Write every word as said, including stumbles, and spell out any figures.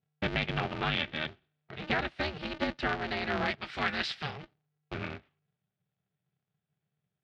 Been making all the money it did. But you gotta think he did Terminator right before this film. Mm-hmm.